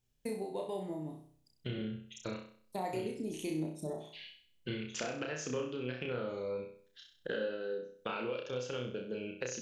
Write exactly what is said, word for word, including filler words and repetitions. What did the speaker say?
وبابا وماما. امم صح. مم. فعجبتني الكلمة بصراحة. مم. ساعات بحس برضو ان احنا آه، مع الوقت مثلا ب- بنحس